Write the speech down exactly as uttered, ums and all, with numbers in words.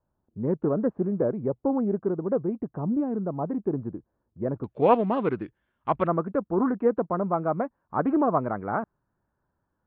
நேத்து வந்த சிலிண்டர் எப்பவும் இருக்கிறத விட வெயிட் கம்மியா இருந்த மாதிரி தெரிஞ்சது. எனக்கு கோபமா வருது. அப்ப நம்ம கிட்ட பொருளுக்கேத்த பணம் வாங்காம அதிகமா வாங்குறாங்களா?